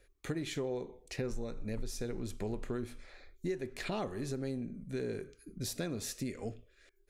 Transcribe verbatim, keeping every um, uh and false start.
Pretty sure Tesla never said it was bulletproof. Yeah, the car is. I mean, the the stainless steel,